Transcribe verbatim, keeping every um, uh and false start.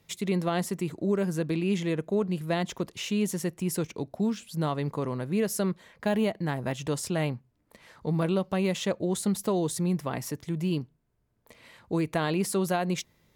štiriindvajsetih urah zabeležili rekordnih več kot šestdeset tisoč okužb z novim koronavirusom, kar je največ doslej. Umrlo pa je še osemsto osemindvajset ljudi. V Italiji so v zadnjih